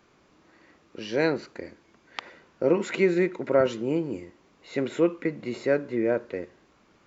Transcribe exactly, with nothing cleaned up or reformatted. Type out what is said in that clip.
Женское. Русский язык, упражнение семьсот пятьдесят девять.